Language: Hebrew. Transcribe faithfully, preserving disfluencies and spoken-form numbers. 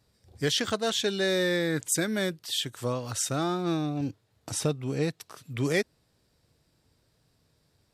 יש שיר חדש של צמד שכבר עשה, עשה דואט, דואט